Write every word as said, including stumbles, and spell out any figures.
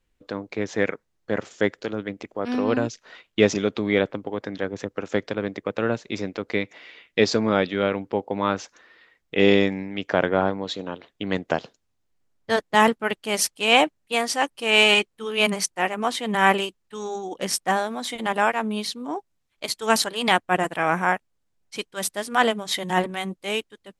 tengo que ser perfecto las veinticuatro Ujú. horas y así lo tuviera tampoco tendría que ser perfecto las veinticuatro horas y siento que eso me va a ayudar un poco más en mi carga emocional y mental. Total, porque es que piensa que tu bienestar emocional y tu estado emocional ahora mismo es tu gasolina para trabajar. Si tú estás mal emocionalmente y tú te